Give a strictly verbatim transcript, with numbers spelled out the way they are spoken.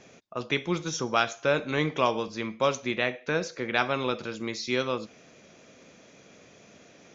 El tipus de subhasta no inclou els imposts directes que graven la transmissió dels béns.